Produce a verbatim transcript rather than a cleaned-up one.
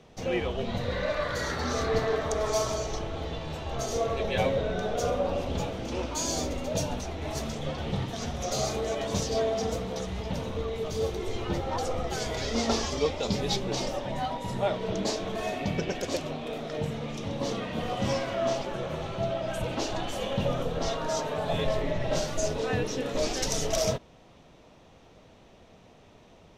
Leader rum. Gib mir auf. Du lookt am Fisch mit. Ah.